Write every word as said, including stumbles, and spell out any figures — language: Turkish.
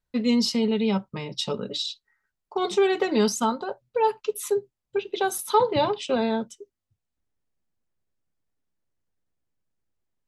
sevdiğin şeyleri yapmaya çalış. Kontrol edemiyorsan da bırak gitsin. Bir- Biraz sal ya şu hayatı.